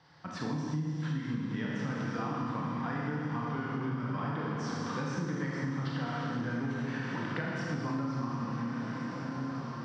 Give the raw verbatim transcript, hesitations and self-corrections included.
Informationsdienst fliegen derzeit die Samen von Heide, Pappel, Ulmerweide und Zypressengewächsen verstärkt in der Luft und ganz besonders machen